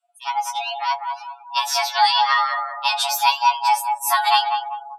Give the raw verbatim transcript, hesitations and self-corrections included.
chemistry, but it's just really uh, interesting and just something